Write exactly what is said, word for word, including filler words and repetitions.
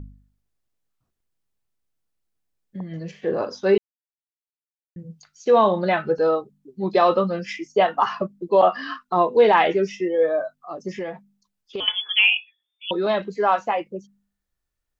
嗯，是的，所以嗯，希望我们两个的目标都能实现吧。不过呃，未来就是呃，就是我永远不知道下一刻。